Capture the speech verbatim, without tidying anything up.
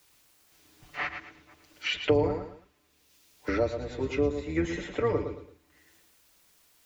Что? Ужасное случилось с ее сестрой.